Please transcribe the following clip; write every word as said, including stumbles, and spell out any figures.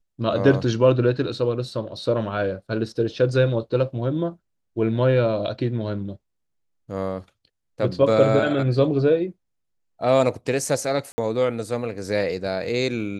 ما اه. قدرتش برضه، لقيت الاصابه لسه مؤثره معايا. فالاسترتشات زي ما قلت لك مهمه، والميه اكيد مهمه. اه. طب بتفكر اه. تعمل نظام غذائي؟ آه، انا كنت لسه اسالك في موضوع النظام الغذائي ده، ايه